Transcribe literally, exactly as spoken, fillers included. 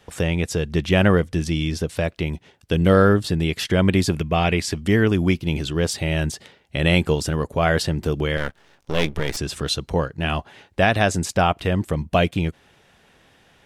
thing. It's a degenerative disease affecting the nerves and the extremities of the body, severely weakening his wrists, hands, and ankles, and it requires him to wear leg braces for support. Now, that hasn't stopped him from biking